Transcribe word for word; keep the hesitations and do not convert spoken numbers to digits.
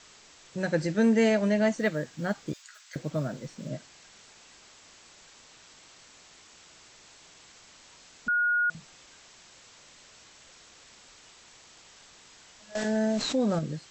なんか自分でお願いすればなっていくってことなんですね。えー、そうなんです。